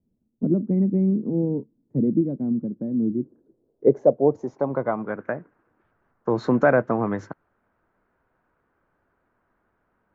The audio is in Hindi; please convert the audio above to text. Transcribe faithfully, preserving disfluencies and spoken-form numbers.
मतलब कहीं ना कहीं वो थेरेपी का काम करता है, म्यूजिक एक सपोर्ट सिस्टम का काम करता है, तो सुनता रहता हूँ हमेशा।